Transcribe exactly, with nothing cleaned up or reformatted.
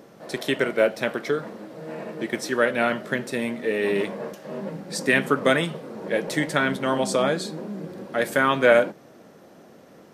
to keep it at that temperature. You can see right now I'm printing a Stanford bunny at two times normal size. I found that